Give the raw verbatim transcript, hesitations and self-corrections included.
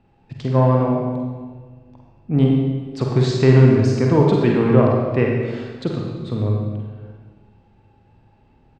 壁側のに属しているんですけど、ちょっといろいろあって、ちょっとその